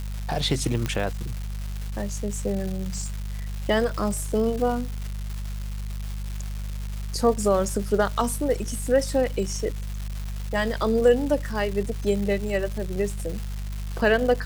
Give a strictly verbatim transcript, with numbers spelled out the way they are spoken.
Her şey silinmiş hayatımda. Her şey silinmiş. Yani aslında çok zor sıfırdan. Aslında ikisi de şöyle eşit. Yani anılarını da kaybedip yenilerini yaratabilirsin. Paranı da